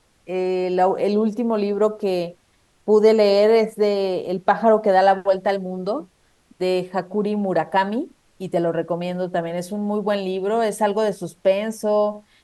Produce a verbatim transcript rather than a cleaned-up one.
Eh, la- el último libro que pude leer es de El pájaro que da la vuelta al mundo, de Hakuri Murakami, y te lo recomiendo también. Es un muy buen libro, es algo de suspenso,